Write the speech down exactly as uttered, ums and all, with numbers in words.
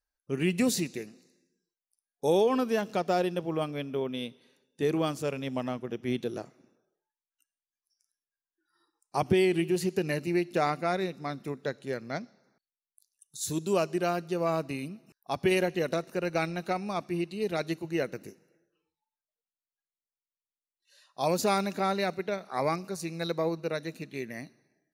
ඍජු සිතෙන් ඕන දෙයක් අතාරින්න පුළුවන් වෙන්න ඕනේ තෙරුවන් සරණේ මනාකොට පිහිටලා. අපේ ඍජු සිත නැති වෙච්ච ආකාරය මම චුට්ටක් කියන්නම්. සුදු අධිරාජ්‍යවාදීන් අපේ රට යටත් කර ගන්නකම්ම අපි හිටියේ රජෙකුගේ යටතේ. අවසාන කාලේ අපිට අවංක සිංහල බෞද්ධ රජෙක් හිටියේ නෑ.